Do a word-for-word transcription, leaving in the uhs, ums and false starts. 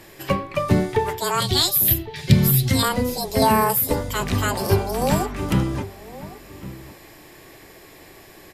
Oke lah guys, sekian video singkat kali ini.